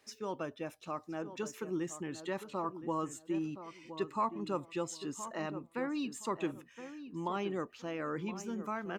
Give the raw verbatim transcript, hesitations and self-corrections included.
feel about Jeff Clark. Now, just for the listeners, Jeff Clark was the Department of Justice, um, very sort of minor player. He was an environmental